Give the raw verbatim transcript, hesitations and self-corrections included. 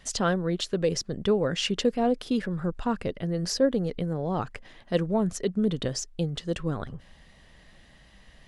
As Time reached the basement door, she took out a key from her pocket and, inserting it in the lock, at once admitted us into the dwelling.